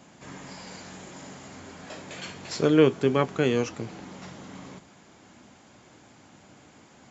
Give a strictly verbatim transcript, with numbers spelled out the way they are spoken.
салют ты бабка ежка